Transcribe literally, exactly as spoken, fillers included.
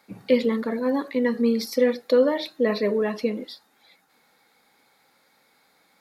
Es la encargada en administrar todas las regulaciones.